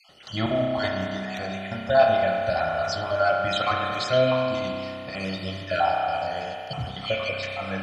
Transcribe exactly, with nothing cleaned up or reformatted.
Chiunque gli chiedeva di cantare, cantava, se uno aveva bisogno di soldi, eh, gli dava, e quindi questa